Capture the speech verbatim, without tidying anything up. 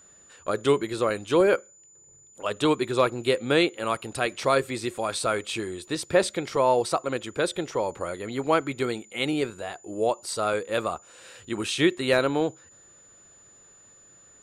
I do it because I enjoy it. I do it because I can get meat and I can take trophies if I so choose. This pest control, supplementary pest control program, you won't be doing any of that whatsoever. You will shoot the animal.